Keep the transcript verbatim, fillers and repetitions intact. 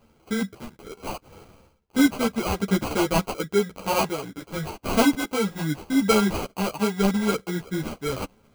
food punches. Food safety advocates say that's a big problem because some people use food banks already. It is just